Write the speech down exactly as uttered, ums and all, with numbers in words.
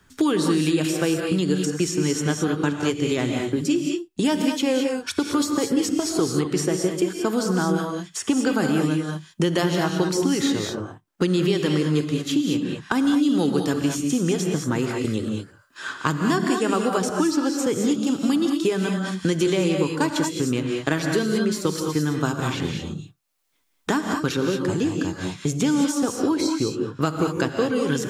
Пользую ли я в своих книгах списанные с натуры портреты реальных людей, я отвечаю, что просто не способна писать о тех, кого знала, с кем говорила, да даже о ком слышала. По неведомой мне причине они не могут обрести место в моих книгах. Однако я могу воспользоваться неким манекеном, наделяя его качествами, рожденными собственным воображением. Так пожилой калека сделался осью, вокруг которой разворачивается